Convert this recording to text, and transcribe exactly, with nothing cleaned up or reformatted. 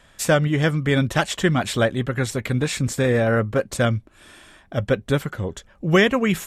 Um, you haven't been in touch too much lately because the conditions there are a bit um, a bit difficult. Where do we